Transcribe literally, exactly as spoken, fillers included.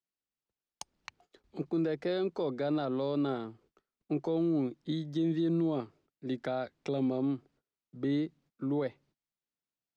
Nkundeke nko gana lona nko ngu i jenvie noa lika klamam bé loe.